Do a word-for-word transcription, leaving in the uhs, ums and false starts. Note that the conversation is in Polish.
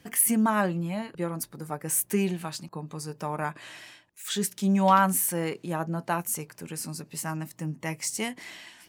maksymalnie, biorąc pod uwagę styl właśnie kompozytora, wszystkie niuanse i adnotacje, które są zapisane w tym tekście,